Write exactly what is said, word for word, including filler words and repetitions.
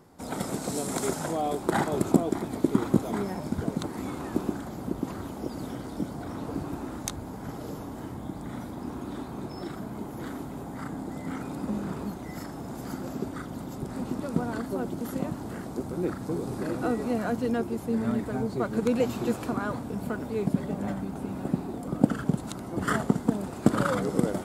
twelve, oh, twelve fifty-two and seven. Yeah. Oh yeah, I didn't know if you'd seen when you go walk back, because we literally just come out in front of you, so I didn't know if you'd seen it.